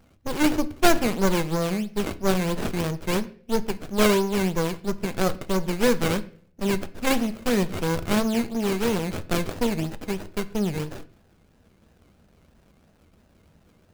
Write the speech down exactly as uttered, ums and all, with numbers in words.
It was a pleasant little room, this one which she entered, with its low windows looking out toward the river, and its tidy furniture all neatly arranged by Sadie's tasteful fingers.